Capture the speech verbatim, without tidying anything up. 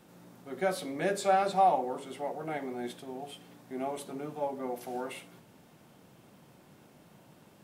We've got some mid-size haulers, is what we're naming these tools. You notice the new logo for us.